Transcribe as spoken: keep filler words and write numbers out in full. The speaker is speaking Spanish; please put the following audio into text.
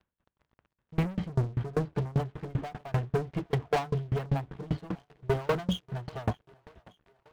Tiene similitudes con una escrita para el príncipe Juan Guillermo Friso de Orange-Nassau.